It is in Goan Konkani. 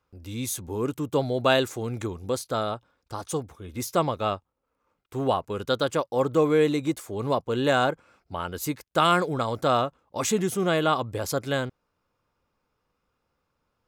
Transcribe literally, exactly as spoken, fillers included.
दिसभर तूं तो मोबायल फोन घेवन बसता ताचो भंय दिसता म्हाका. तूं वापरता ताच्या अर्दो वेळ लेगीत फोन वापरल्यार मानसीक ताण उणावता अशें दिसून आयलां अभ्यासांतल्यान.